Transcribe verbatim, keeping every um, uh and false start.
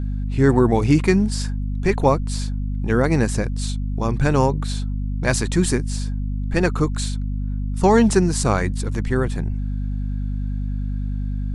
Here were Mohicans, Pequots, Narragansetts, Wampanoags, Massachusetts, Penacooks, thorns in the sides of the Puritan.